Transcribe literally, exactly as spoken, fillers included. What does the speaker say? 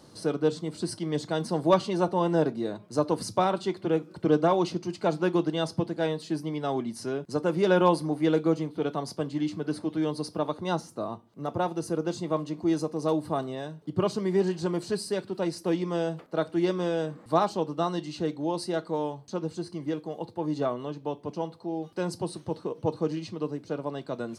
serdecznie wszystkim mieszkańcom właśnie za tą energię, za to wsparcie, które, które dało się czuć każdego dnia, spotykając się z nimi na ulicy, za te wiele rozmów, wiele godzin, które tam spędziliśmy, dyskutując o sprawach miasta. Naprawdę serdecznie wam dziękuję za to zaufanie i proszę mi wierzyć, że my wszyscy, jak tutaj stoimy, traktujemy wasz oddany dzisiaj głos jako przede wszystkim wielką odpowiedzialność, bo od początku w ten sposób podcho- podchodziliśmy do tej przerwanej kadencji.